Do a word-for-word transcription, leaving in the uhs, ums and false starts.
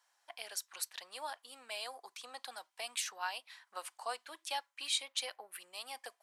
е разпространила имейл от името на Пенг Шуай, в който тя пише, че обвиненията,